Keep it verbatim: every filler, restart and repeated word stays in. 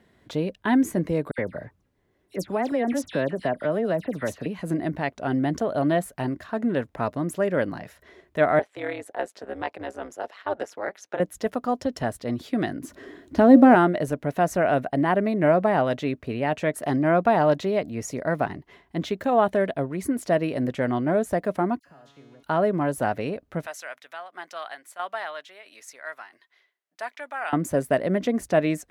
I'm Cynthia Graber. It's widely understood that early life adversity has an impact on mental illness and cognitive problems later in life. There are theories as to the mechanisms of how this works, but it's difficult to test in humans. Tali Baram is a professor of anatomy, neurobiology, pediatrics, and neurobiology at U C Irvine, and she co-authored a recent study in the journal Neuropsychopharmacology with Ali Marzavi, professor of developmental and cell biology at U C Irvine. Doctor Baram says that imaging studies